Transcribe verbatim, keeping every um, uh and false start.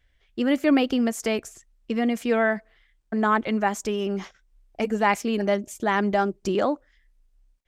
Even if you're making mistakes, even if you're not investing exactly in that slam dunk deal,